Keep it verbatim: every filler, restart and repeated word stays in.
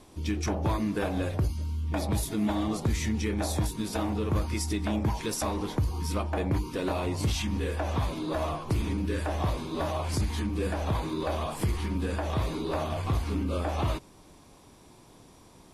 Çoban derler. Biz Müslümanız, düşüncemiz hüsnü zandır. Bak istediğin güçle saldır. Biz Rabbe müptelayız. İşimde Allah, dilimde Allah, zikrimde Allah, fikrimde Allah, aklımda Allah.